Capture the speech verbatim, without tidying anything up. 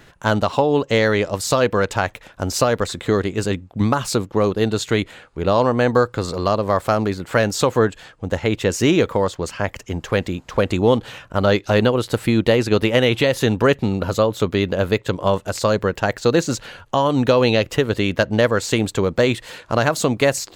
And the whole area of cyber attack and cyber security is a massive growth industry. We'll all remember, because a lot of our families and friends suffered when the H S E, of course, was hacked in twenty twenty-one. And I, I noticed a few days ago, the N H S in Britain has also been a victim of a cyber attack. So this is ongoing activity that never seems to abate. And I have some guests